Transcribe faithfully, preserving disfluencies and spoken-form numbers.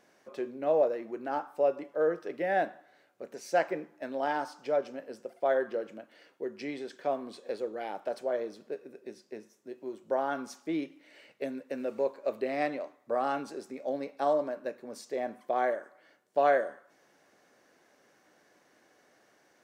to Noah that he would not flood the earth again. But the second and last judgment is the fire judgment, where Jesus comes as a wrath. That's why his, his, his, it was bronze feet in, in the book of Daniel. Bronze is the only element that can withstand fire. Fire.